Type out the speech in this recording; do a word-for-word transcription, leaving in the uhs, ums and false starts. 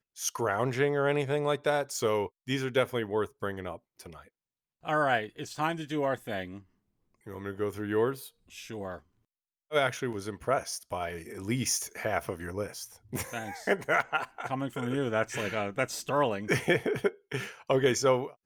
scrounging or anything like that. So these are definitely worth bringing up tonight. All right. It's time to do our thing. You want me to go through yours? Sure. I actually was impressed by at least half of your list. Thanks. Coming from you, that's like a, that's sterling. Okay, so